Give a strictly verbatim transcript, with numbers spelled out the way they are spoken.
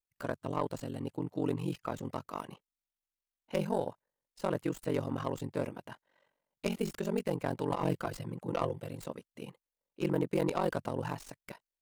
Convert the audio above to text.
karetta lautaselleni, kun kuulin hihkaisun takaani. Hei hoo, sä olet just se, johon mä halusin törmätä. Ehtisitkö sä mitenkään tulla aikaisemmin kuin alun perin sovittiin? Ilmeni pieni aikatauluhässäkkä.